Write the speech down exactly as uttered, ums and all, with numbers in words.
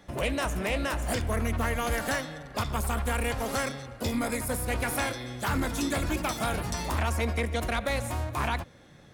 Buenas nenas. El cuernito ahí lo dejé, pa' pasarte a recoger. Tú me dices qué hay que hacer, ya me chingue el pitafer. Para sentirte otra vez, para